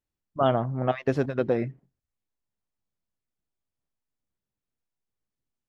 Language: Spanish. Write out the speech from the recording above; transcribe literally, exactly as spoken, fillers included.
Bueno, una veinte setenta Ti.